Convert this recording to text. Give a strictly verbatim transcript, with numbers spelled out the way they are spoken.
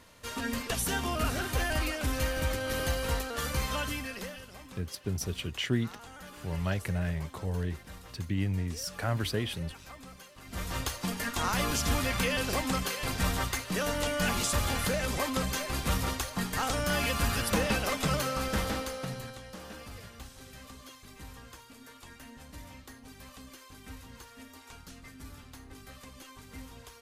It's been such a treat for Mike and I and Corey to be in these conversations.